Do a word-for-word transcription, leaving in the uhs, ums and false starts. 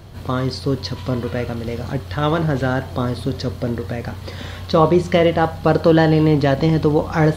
पाँच सौ छप्पन रुपये का मिलेगा, अट्ठावन हज़ार पाँच सौ छप्पन रुपये का। चौबीस कैरेट आप पर तोला लेने जाते हैं तो वो